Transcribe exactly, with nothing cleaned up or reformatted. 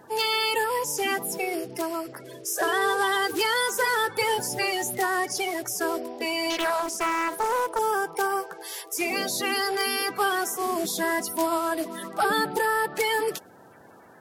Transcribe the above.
Не руйся, цветок, соловья запев свисточек, сок береза в глоток, тишины послушать волю по тропинке.